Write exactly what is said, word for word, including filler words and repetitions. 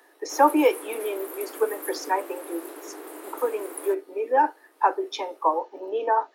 The Soviet Union used women for sniping duties, including Lyudmila Pavlichenko and Nina